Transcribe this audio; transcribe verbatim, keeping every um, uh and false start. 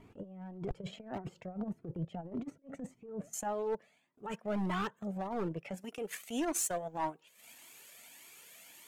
and to share our struggles with each other. It just makes us feel so like we're not alone, because we can feel so alone.